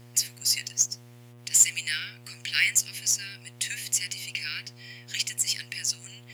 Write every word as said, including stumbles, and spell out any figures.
es fokussiert ist. Das Seminar Compliance Officer mit TÜV-Zertifikat richtet sich an Personen,